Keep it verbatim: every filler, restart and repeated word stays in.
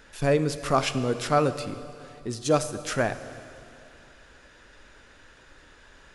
Famous Prussian neutrality is just a trap.